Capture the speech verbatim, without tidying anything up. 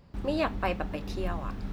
ไม่อยากไปแบบไปเที่ยวอะ